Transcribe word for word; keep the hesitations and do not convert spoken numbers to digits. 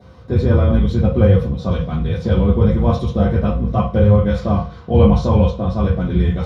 Te siellä on niin sitä playoff-salibändiä, että siellä oli kuitenkin vastustaja, ketä tappeli oikeastaan olemassaolostaan salibändiliigassa.